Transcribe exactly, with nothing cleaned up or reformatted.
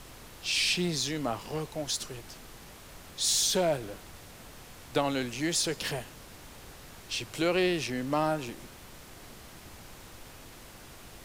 Jésus m'a reconstruite, seule, dans le lieu secret. J'ai pleuré, j'ai eu mal, j'ai...